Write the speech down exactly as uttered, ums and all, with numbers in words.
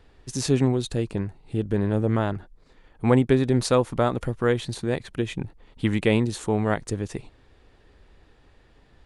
His decision was taken. He had been another man, and when he busied himself about the preparations for the expedition, he regained his former activity.